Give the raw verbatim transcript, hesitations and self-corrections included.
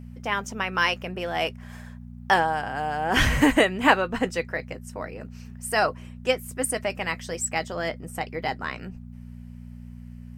down to my mic and be like, uh, and have a bunch of crickets for you. So get specific and actually schedule it and set your deadline.